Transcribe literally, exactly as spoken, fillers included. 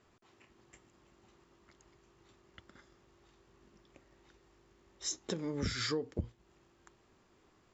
стой в жопу